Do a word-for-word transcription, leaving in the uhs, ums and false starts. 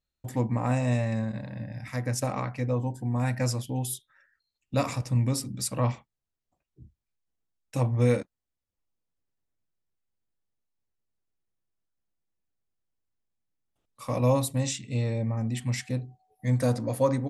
تطلب معاه حاجة ساقعة كده وتطلب معاه كذا صوص. لا هتنبسط بصراحة. طب خلاص ماشي، إيه ما عنديش مشكلة. انت هتبقى فاضي